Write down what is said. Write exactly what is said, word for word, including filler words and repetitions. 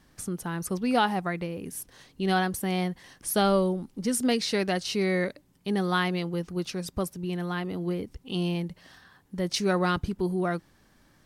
sometimes, because we all have our days, you know what I'm saying? So just make sure that you're in alignment with what you're supposed to be in alignment with, and that you're around people who are